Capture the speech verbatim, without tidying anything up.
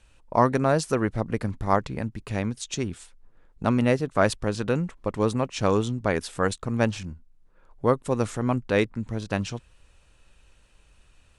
organized the Republican Party and became its chief, nominated vice president but was not chosen by its first convention, worked for the Fremont-Dayton presidential